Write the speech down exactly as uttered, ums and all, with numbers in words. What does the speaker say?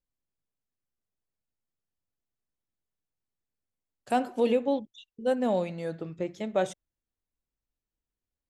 Kanka voleybol dışında ne oynuyordun peki? Başka